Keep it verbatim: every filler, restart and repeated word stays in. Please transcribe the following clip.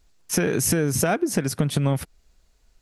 Você sabe se eles continuam